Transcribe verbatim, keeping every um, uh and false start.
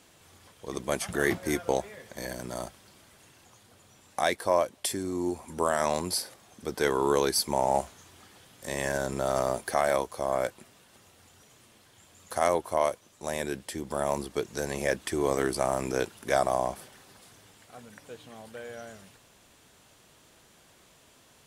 with a bunch of great people, and uh, I caught two browns, but they were really small, and uh, Kyle caught Kyle caught landed two browns, but then he had two others on that got off. I've been fishing all day. I am